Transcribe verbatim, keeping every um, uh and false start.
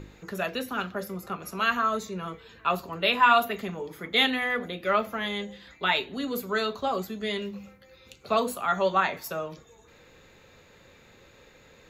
Because at this time, the person was coming to my house, you know, I was going to their house. They came over for dinner with their girlfriend. Like, we was real close. We've been close our whole life. So